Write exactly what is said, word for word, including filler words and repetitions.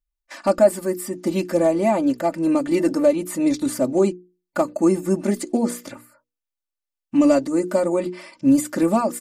Оказывается, три короля никак не могли договориться между собой, какой выбрать остров. Молодой король не скрывался